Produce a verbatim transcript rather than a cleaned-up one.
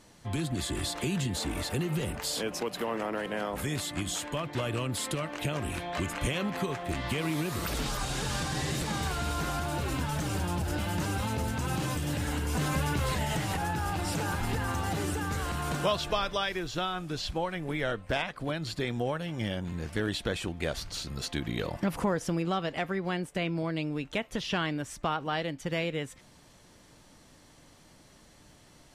Businesses, agencies, and events. It's what's going on right now. This is Spotlight on Stark County with Pam Cook and Gary Rivers. Well, Spotlight is on this morning. We are back Wednesday morning and very special guests in the studio. Of course, and we love it. Every Wednesday morning we get to shine the spotlight, and today it is